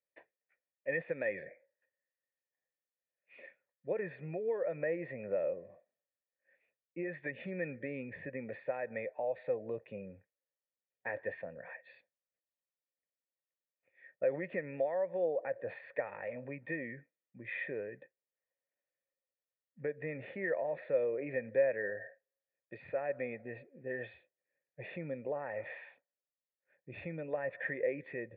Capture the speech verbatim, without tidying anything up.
And it's amazing. What is more amazing, though, is the human being sitting beside me also looking at the sunrise. Like, we can marvel at the sky, and we do, we should. But then here also, even better, beside me, there's, there's a human life. The human life created